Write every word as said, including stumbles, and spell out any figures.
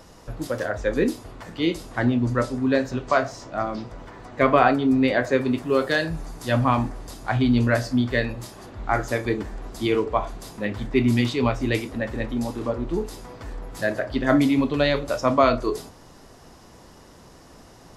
Aku pada R tujuh, okay, hanya beberapa bulan selepas um, khabar angin mengenai R tujuh dikeluarkan, Yamaha akhirnya merasmikan R tujuh di Eropah. Dan kita di Malaysia masih lagi nanti-nanti motor baru tu. Dan tak, kita kami di Motor Melayu pun tak sabar untuk